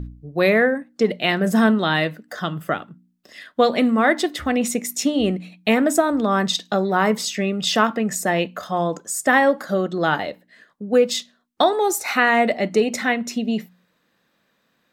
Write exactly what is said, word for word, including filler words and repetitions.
Where did Amazon Live come from? Well, in March of twenty sixteen, Amazon launched a live-streamed shopping site called Style Code Live, which almost had a daytime T V